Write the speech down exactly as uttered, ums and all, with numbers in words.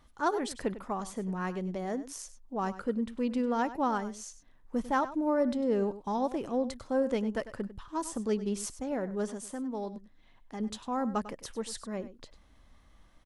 Others could cross in wagon beds. Why couldn't we do likewise? Without more ado, all the old clothing that could possibly be spared was assembled, and tar buckets were scraped.